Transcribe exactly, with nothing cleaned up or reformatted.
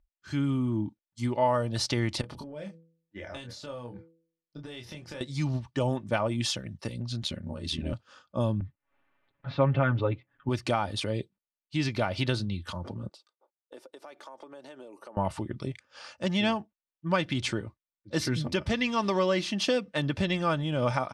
who you are in a stereotypical way. Yeah. And so they think that you don't value certain things in certain ways, you know? Um, sometimes like with guys, right? He's a guy. He doesn't need compliments. If if I compliment him, it'll come off weirdly. And, you know, might be true. It's, it's true depending on the relationship and depending on, you know, how,